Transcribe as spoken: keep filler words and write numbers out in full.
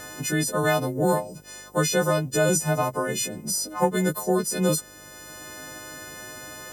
countries around the world where Chevron does have operations, hoping the courts in those